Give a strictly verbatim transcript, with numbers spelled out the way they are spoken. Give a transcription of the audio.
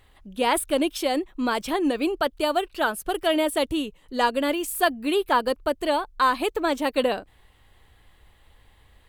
Gas connection माझ्या नवीन पत्त्यावर transfer करण्यासाठी लागणारी सगळी कागदपत्रं आहेत माझ्याकडं.